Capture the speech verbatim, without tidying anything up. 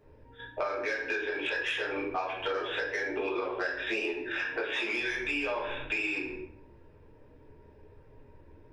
Uh, get this infection after a second dose of vaccine, the severity of the